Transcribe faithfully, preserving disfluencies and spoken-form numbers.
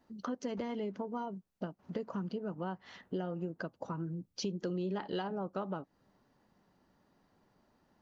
เข้าใจได้เลยเพราะว่าแบบด้วยความที่แบบว่าเราอยู่กับความชินตรงนี้และแล้วเราก็แบบ